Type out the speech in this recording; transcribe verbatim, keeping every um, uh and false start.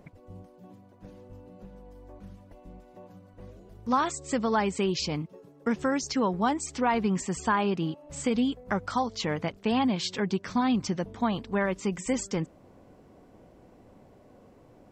Lost civilization refers to a once thriving society, city, or culture that vanished or declined to the point where its existence